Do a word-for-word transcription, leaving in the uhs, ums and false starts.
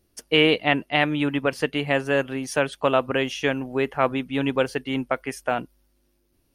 A and M University has a research collaboration with Habib University in Pakistan.